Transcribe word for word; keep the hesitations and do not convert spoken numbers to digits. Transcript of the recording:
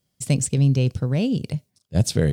Thanksgiving Day parade. That's very